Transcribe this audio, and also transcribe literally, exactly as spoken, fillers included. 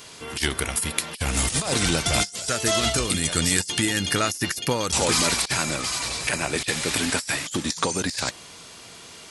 Geographic Channel. Barillata. State i guantoni con E S P N Classic Sport. Hallmark Channel, canale centotrentasei su Discovery Site.